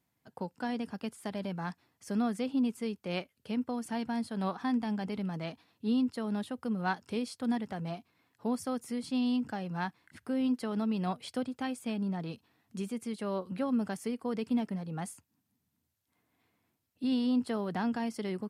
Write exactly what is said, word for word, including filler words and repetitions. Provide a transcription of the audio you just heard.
国会で可決されれば、その是非について憲法裁判所の判断が出るまで委員長の職務は停止となるため、放送通信委員会は副委員長のみの一人体制になり、事実上業務が遂行できなくなります。イ委員長を弾劾する動